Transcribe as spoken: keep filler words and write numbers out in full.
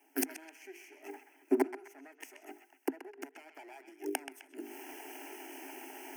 जनशिष्य जनसमक्ष प्रबुद्धताका लागि आउँछन्।